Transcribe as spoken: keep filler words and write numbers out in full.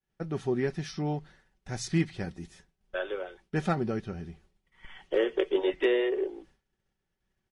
دو فوریتش رو تصویب کردید. بله بله. بفهمید آقای طاهری. ببینید